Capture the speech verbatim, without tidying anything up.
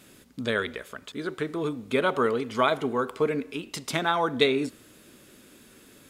Very different. These are people who get up early, drive to work, put in eight to ten hour days.